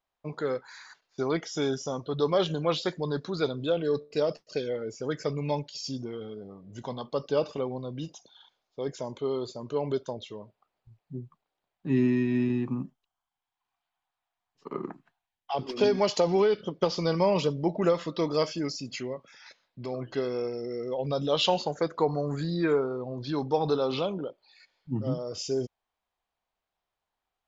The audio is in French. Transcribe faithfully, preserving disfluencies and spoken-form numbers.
Donc, euh, c'est vrai que c'est c'est un peu dommage, mais moi, je sais que mon épouse, elle aime bien aller au théâtre, et euh, c'est vrai que ça nous manque ici, de, vu qu'on n'a pas de théâtre là où on habite. C'est vrai que c'est un peu, c'est un peu embêtant, tu vois. Et euh, Après, moi, je t'avouerai, personnellement, j'aime beaucoup la photographie aussi, tu vois. Donc, euh, on a de la chance, en fait, comme on vit, euh, on vit au bord de la jungle. mhm. Euh, c'est